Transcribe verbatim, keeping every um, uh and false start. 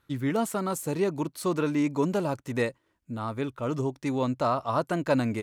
ಈ ವಿಳಾಸನ ಸರ್ಯಾಗ್ ಗುರುತ್ಸೋದ್ರಲ್ಲಿ ಗೊಂದಲ ಆಗ್ತಿದೆ. ನಾವೆಲ್ಲ್ ಕಳ್ದ್ಹೋಗ್ತೀವೋ ಅಂತ ಆತಂಕ ನಂಗೆ.